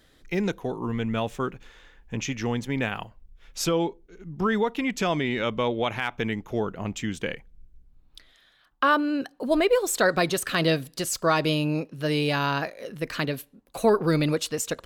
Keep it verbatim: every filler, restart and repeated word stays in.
in the courtroom in Melfort, and she joins me now. So, Bree, what can you tell me about what happened in court on Tuesday? Um, well, maybe I'll start by just kind of describing the uh, the kind of courtroom in which this took